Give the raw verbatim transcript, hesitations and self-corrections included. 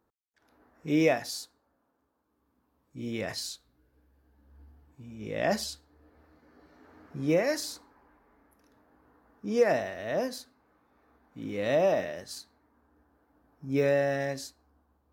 Yes. Yes. Yes. Yes. Yes. Yes. Yes.